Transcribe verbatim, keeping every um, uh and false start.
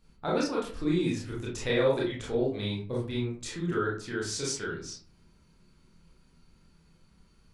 I was much pleased with the tale that you told me of being tutor to your sisters.